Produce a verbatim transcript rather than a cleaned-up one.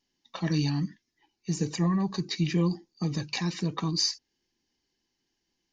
Kottayam is the thronal cathedral of the Catholicos.